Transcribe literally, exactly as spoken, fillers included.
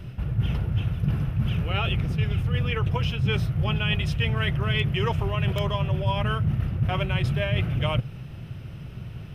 Well, you can see the three liter pushes this one ninety Stingray great. Beautiful running boat on the water. Have a nice day. God